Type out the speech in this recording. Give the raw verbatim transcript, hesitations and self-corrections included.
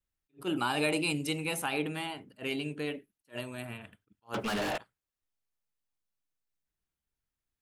बिल्कुल, मालगाड़ी के इंजन के साइड में रेलिंग पे चढ़े हुए हैं। बहुत मजा आया।